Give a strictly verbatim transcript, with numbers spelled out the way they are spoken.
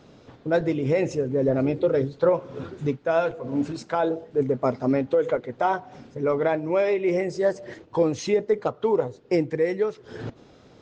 unas diligencias de allanamiento de registro dictadas por un fiscal del departamento del Caquetá. Se logran nueve diligencias con siete capturas, entre ellos